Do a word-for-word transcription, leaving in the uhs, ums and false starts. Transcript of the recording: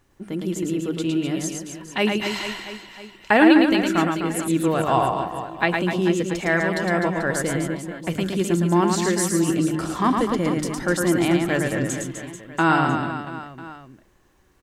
think he's an evil genius. I, I, I don't even think Trump is evil at all. I think he's a terrible, terrible person. I think he's a monstrously incompetent person and president. Um,